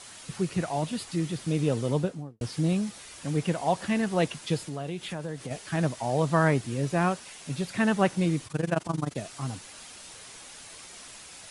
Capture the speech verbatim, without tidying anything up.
if we could all just do just maybe a little bit more listening, and we could all kind of like just let each other get kind of all of our ideas out and just kind of like maybe put it up on like a on a